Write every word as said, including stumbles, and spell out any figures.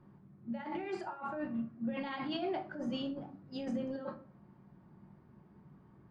Vendors offer Grenadian cuisine using local